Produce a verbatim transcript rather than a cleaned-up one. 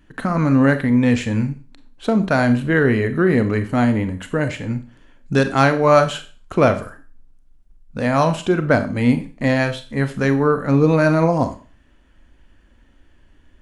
A common recognition, sometimes very agreeably finding expression, that I was clever. They all stood about me as if they were a little and along.